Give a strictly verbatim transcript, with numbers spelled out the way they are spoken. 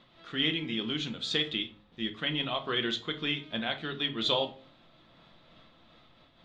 Creating the illusion of safety, the Ukrainian operators quickly and accurately resolved